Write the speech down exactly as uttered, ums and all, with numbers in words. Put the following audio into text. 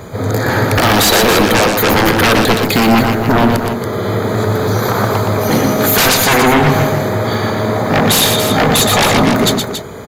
I'll say that about the return to the king. Fast forward, I was, I was talking